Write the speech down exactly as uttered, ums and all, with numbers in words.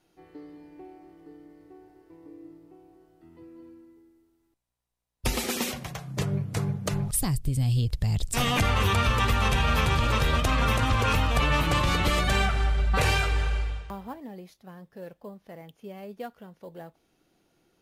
száztizenhét perc. A Hajnal István kör konferenciái gyakran foglalkoznak